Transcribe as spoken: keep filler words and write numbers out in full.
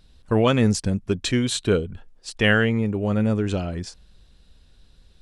For one instant, the two stood, staring into one another's eyes.